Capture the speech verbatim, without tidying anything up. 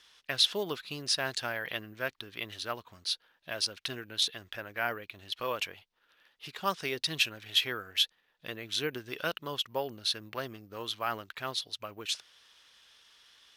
As full of keen satire and invective in his eloquence, as of tenderness and panegyric in his poetry. He caught the attention of his hearers, and exerted the utmost boldness in blaming those violent counsels by which